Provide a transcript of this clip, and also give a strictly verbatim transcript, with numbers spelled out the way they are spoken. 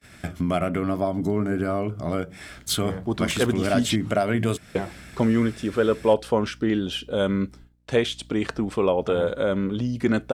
Maradona vám gól nedal, ale co ja. vaši spoluhráči vyprávali dost. Ja. Community, auf welcher Plattform spielst, ähm, Testberichte aufladen, ähm, Ligen